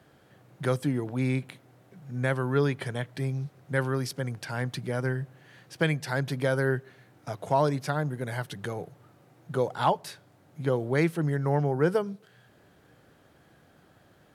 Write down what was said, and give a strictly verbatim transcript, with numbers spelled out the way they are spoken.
go through your week, never really connecting, never really spending time together. Spending time together, uh, quality time, you're going to have to go go out, go away from your normal rhythm.